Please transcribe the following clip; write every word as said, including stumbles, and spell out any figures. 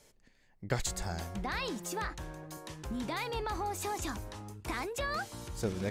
Gacha time. So the next